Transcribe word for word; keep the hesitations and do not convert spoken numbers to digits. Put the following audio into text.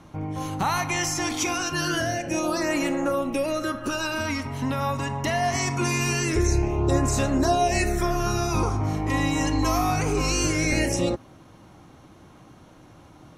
I guess I kinda like the way you know the pain. Now the day bleeds into nightfall, and you're not here to